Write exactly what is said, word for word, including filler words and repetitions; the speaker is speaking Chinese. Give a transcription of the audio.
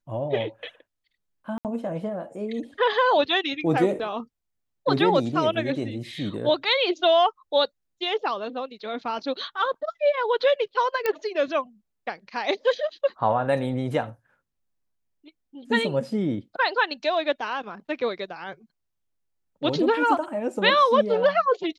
哦，啊，我想一下，诶，我觉得你一定我觉得猜不到。我觉得我超那个戏，我跟你说，我揭晓的时候你就会发出啊，对耶，我觉得你超那个戏的这种感慨。好啊，那你你讲，你你这什么戏？快快，你给我一个答案嘛，再给我一个答案。我只是好没有，我只是好奇